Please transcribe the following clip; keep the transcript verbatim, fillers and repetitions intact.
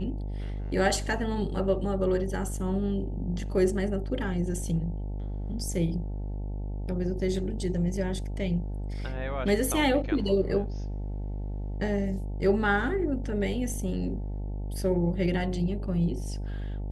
Eu acho que tá tendo uma, uma valorização de coisas mais naturais, assim. Não sei. Talvez eu esteja iludida, mas eu acho que tem. É, eu acho Mas que tá assim, um ah, eu pequeno cuido, eu, eu, movimento. é, eu malho também, assim, sou regradinha com isso.